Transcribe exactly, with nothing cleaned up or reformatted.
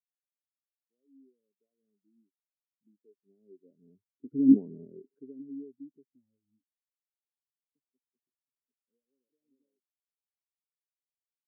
Why are you uh, dabbling on B, B personalities right now? Because I'm, because I know you're a B personality.